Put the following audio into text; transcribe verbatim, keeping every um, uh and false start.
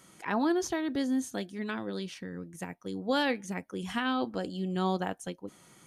I want to start a business, like you're not really sure exactly what, exactly how, but you know that's like what